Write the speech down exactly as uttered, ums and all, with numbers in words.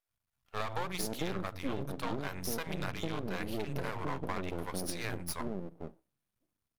Laboris kiel adjunkto en seminario de Hind-Eŭropa lingvoscienco.